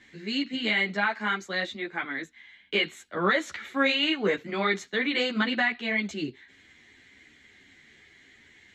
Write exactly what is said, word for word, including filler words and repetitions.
vpn.com slash newcomers. It's risk-free with Nord's thirty-day money-back guarantee.